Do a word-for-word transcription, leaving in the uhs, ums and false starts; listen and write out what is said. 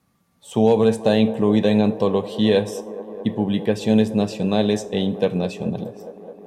Su obra está incluida en antologías y publicaciones nacionales e internacionales.